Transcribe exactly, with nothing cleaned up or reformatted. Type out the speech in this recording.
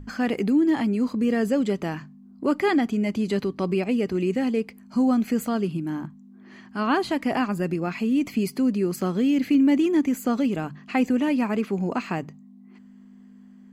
آخر دون أن يخبر زوجته، وكانت النتيجة الطبيعية لذلك هو انفصالهما. عاش كأعزب وحيد في استوديو صغير في المدينة الصغيرة حيث لا يعرفه أحد.